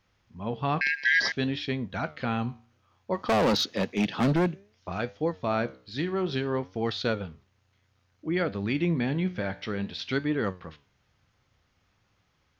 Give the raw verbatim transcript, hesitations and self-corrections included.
mohawk finishing dot com or call us at eight hundred, five four five, zero zero four seven. We are the leading manufacturer and distributor of professional